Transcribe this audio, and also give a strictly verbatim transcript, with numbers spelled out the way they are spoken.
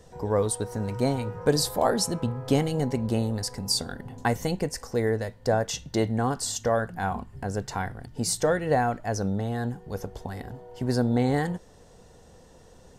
grows within the gang. But as far as the beginning of the game is concerned, I think it's clear that Dutch did not start out as a tyrant. He started out as a man with a plan. He was a man